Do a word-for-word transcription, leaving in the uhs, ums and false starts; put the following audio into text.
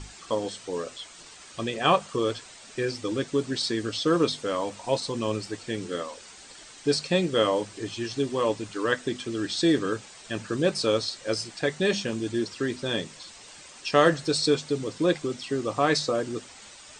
calls for it. On the output is the liquid receiver service valve, also known as the king valve. This king valve is usually welded directly to the receiver and permits us, as the technician, to do three things. Charge the system with liquid through the high side with